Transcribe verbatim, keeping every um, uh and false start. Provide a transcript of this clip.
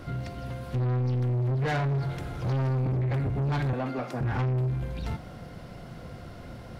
juga memberikan dukungan dalam pelaksanaan